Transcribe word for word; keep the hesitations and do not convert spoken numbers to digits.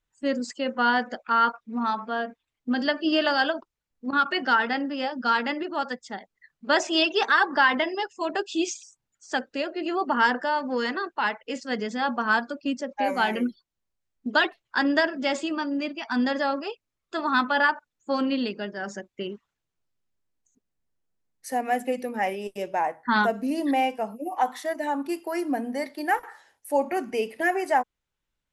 फिर उसके बाद आप वहां पर, मतलब कि ये लगा लो, वहां पे गार्डन भी है, गार्डन भी बहुत अच्छा है। बस ये कि आप गार्डन में फोटो खींच सकते हो क्योंकि वो बाहर का वो है ना पार्ट, इस वजह से आप बाहर तो खींच सकते हो गार्डन। हाँ बट अंदर, जैसे ही मंदिर के अंदर जाओगे तो वहां पर आप फोन नहीं लेकर जा सकते। समझ गई तुम्हारी ये बात। हाँ। तभी मैं कहूँ अक्षरधाम की कोई मंदिर की ना फोटो देखना भी